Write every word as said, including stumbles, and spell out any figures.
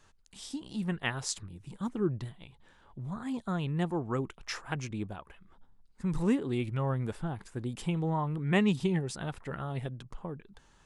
He even asked me the other day why I never wrote a tragedy about him, completely ignoring the fact that he came along many years after I had departed.